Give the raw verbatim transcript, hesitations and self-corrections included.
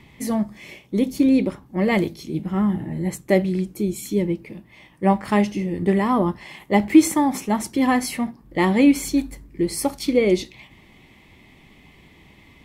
Ils ont l'équilibre, on l'a l'équilibre, hein, la stabilité ici avec l'ancrage de l'arbre, la puissance, l'inspiration, la réussite, le sortilège,